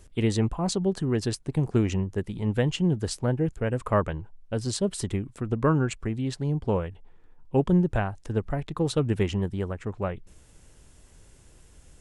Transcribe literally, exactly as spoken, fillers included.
It is impossible to resist the conclusion that the invention of the slender thread of carbon, as a substitute for the burners previously employed, opened the path to the practical subdivision of the electric light.